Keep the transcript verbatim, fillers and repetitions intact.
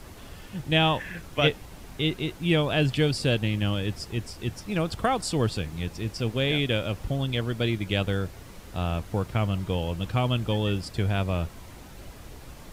Now, but it, it, it, you know, as Joe said, you know, it's it's it's you know, it's crowdsourcing. It's it's a way yeah. to, of pulling everybody together uh, for a common goal, and the common goal is to have a